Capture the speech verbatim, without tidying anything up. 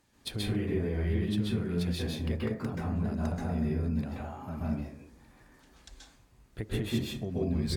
주일에 내어 일주일로 자신의 깨끗함을 나타내었느니라. 아멘. 백칠십오 번